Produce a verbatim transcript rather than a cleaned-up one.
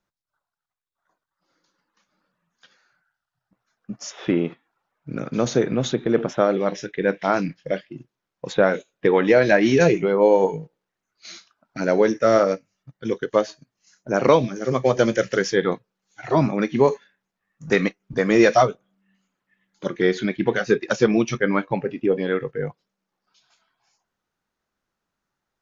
Sí, no, no sé, no sé qué le pasaba al Barça que era tan frágil. O sea, te goleaba en la ida y luego a la vuelta lo que pasa. A la Roma, la Roma, ¿cómo te va a meter tres cero? La Roma, un equipo de, me- de media tabla, porque es un equipo que hace, hace mucho que no es competitivo a nivel europeo.